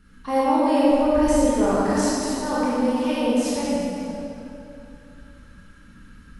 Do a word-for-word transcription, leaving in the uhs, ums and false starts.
I am only a poor peasant girl accustomed to milk and make hay in spring.